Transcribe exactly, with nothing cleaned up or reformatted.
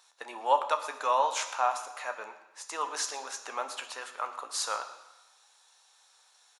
Then he walked up the gulch past the cabin, still whistling with demonstrative unconcern.